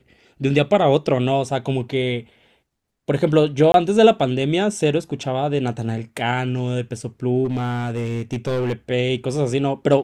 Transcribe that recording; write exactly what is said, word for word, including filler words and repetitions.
de un día para otro, ¿no? O sea, como que, por ejemplo, yo antes de la pandemia cero escuchaba de Natanael Cano, de Peso Pluma, de Tito W P y cosas así, ¿no? Pero